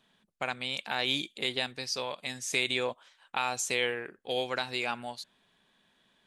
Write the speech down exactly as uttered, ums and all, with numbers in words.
Para mí ahí ella empezó en serio a hacer obras, digamos